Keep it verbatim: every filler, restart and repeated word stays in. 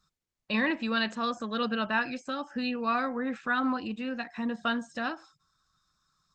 Aaron, if you want to tell us a little bit about yourself, who you are, where you're from, what you do, that kind of fun stuff.